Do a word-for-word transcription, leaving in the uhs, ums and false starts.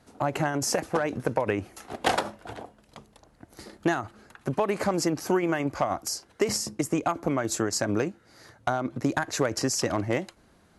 I can separate the body. Now, the body comes in three main parts. This is the upper motor assembly. Um, the actuators sit on here.